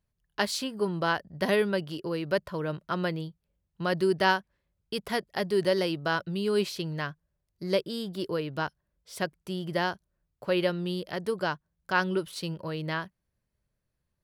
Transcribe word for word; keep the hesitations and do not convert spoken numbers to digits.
ꯑꯁꯤꯒꯨꯝꯕ ꯙꯔꯃꯒꯤ ꯑꯣꯏꯕ ꯊꯧꯔꯝ ꯑꯃꯅꯤ, ꯃꯗꯨꯗ ꯏꯊꯠ ꯑꯗꯨꯗ ꯂꯩꯕ ꯃꯤꯑꯣꯏꯁꯤꯡꯅ ꯂꯏꯒꯤ ꯑꯣꯏꯕ ꯁꯛꯇꯤꯗ ꯈꯣꯏꯔꯝꯃꯤ ꯑꯗꯨꯒ ꯀꯥꯡꯂꯨꯞꯁꯤꯡ ꯑꯣꯏꯅ